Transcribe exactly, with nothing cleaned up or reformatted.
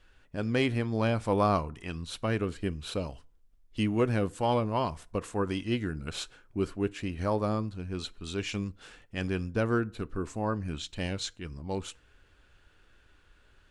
and made him laugh aloud in spite of himself. He would have fallen off but for the eagerness with which he held on to his position and endeavored to perform his task in the most